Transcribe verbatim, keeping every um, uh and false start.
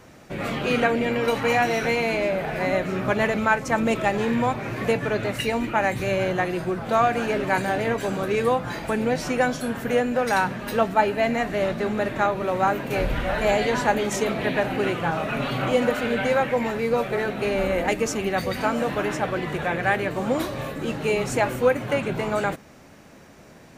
Y la Unión Europea debe eh, poner en marcha mecanismos de protección para que el agricultor y el ganadero, como digo, pues no sigan sufriendo la, los vaivenes de, de un mercado global que, que a ellos salen siempre perjudicados. Y en definitiva, como digo, creo que hay que seguir apostando por esa política agraria común y que sea fuerte y que tenga una